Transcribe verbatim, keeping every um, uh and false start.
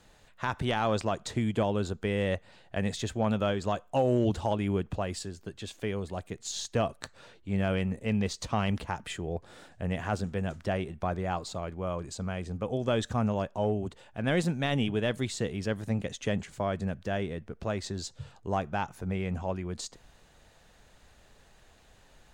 Happy Hour's like two dollars a beer, and it's just one of those like old Hollywood places that just feels like it's stuck, you know, in, in this time capsule, and it hasn't been updated by the outside world. It's amazing. But all those kind of like old, and there isn't many with every cities, everything gets gentrified and updated, but places like that for me in Hollywood